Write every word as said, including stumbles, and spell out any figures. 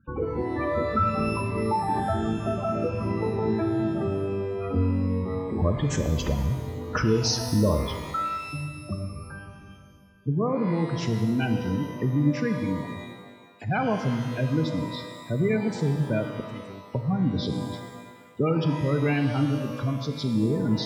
Heute für euch da Chris Lloyd. The world of orchestras and management is an intriguing one. How often, as listeners, have you ever thought about the people behind the scenes? Those who program hundreds of concerts a year and